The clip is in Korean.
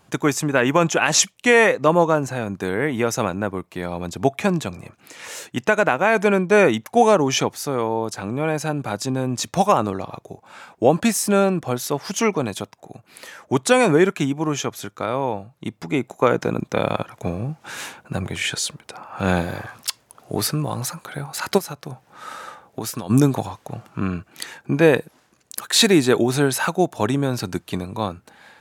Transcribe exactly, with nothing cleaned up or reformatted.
듣고 있습니다. 이번 주 아쉽게 넘어간 사연들 이어서 만나볼게요. 먼저 목현정님. 이따가 나가야 되는데 입고 갈 옷이 없어요. 작년에 산 바지는 지퍼가 안 올라가고 원피스는 벌써 후줄근해졌고 옷장엔 왜 이렇게 입을 옷이 없을까요? 이쁘게 입고 가야 되는데 라고 남겨주셨습니다. 네. 옷은 뭐 항상 그래요. 사도 사도 옷은 없는 것 같고 음. 근데 확실히 이제 옷을 사고 버리면서 느끼는 건